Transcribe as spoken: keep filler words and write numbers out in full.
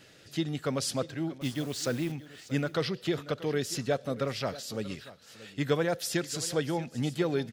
светильником осмотрю Иерусалим и накажу тех, которые сидят на дрожжах своих, и говорят в сердце своем, не делает